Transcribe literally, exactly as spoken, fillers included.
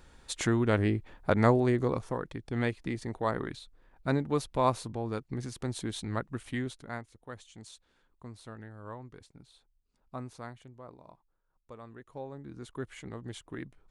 It's true that he had no legal authority to make these inquiries, and it was possible that Missus Bensusan might refuse to answer questions concerning her own business, unsanctioned by law, but on recalling the description of Miss Greeb